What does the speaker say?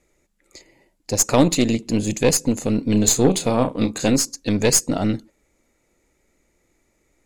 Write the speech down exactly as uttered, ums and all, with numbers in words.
Das County liegt im Südwesten von Minnesota und grenzt im Westen an